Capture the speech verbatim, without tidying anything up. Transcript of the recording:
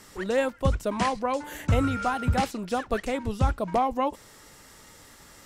live for tomorrow. Anybody got some jumper cables I could borrow?